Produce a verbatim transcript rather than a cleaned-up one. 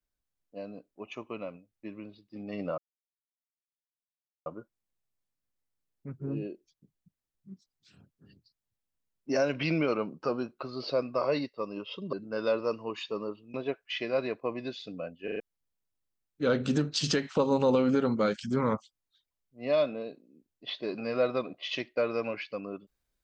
Yani o çok önemli. Birbirinizi dinleyin abi. Hı hı. Ee, Yani bilmiyorum. Tabii kızı sen daha iyi tanıyorsun da nelerden hoşlanır. Olacak bir şeyler yapabilirsin bence. Ya gidip çiçek falan alabilirim belki, değil mi? Yani işte nelerden, çiçeklerden hoşlanır.